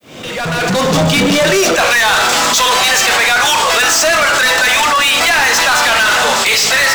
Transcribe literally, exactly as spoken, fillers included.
Ganar con tu quinielita real. Solo tienes que pegar uno del cero al treinta y uno y ya estás ganando. Estrés